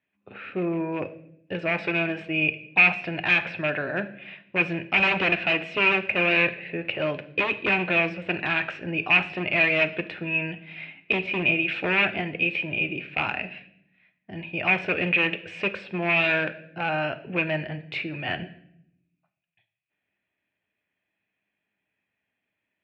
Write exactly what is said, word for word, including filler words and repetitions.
who is also known as the Austin Axe Murderer, was an unidentified serial killer who killed eight young girls with an axe in the Austin area between eighteen eighty-four and eighteen eighty-five. And he also injured six more uh, women and two men.